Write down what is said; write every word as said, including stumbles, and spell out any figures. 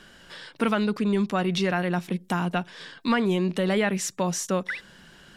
provando quindi un po' a rigirare la frittata. Ma niente, lei ha risposto: